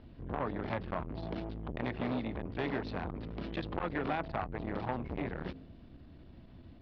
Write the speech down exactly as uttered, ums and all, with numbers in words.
or your headphones. And if you need even bigger sound, just plug your laptop into your home theater.